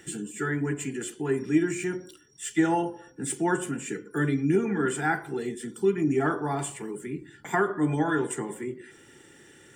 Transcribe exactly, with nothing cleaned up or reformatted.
during which he displayed leadership, skill, and sportsmanship, earning numerous accolades, including the Art Ross Trophy, Hart Memorial Trophy,